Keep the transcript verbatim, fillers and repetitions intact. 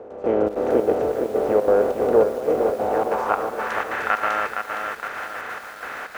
to tweak it to your, your, your